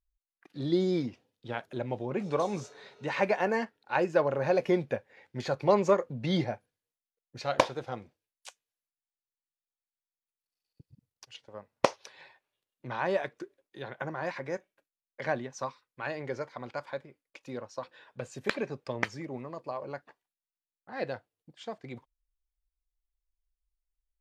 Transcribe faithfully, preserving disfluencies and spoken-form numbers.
ليه؟ يعني لما بوريك درامز دي حاجه انا عايز اوريها لك انت، مش هتمنظر بيها. مش ه... مش هتفهم مش هتفهم معايا أكت... يعني انا معايا حاجات غاليه صح، معايا انجازات عملتها في حياتي كتيره صح، بس فكره التنظير وان انا اطلع اقول لك عادي انت مش هتعرف تجيب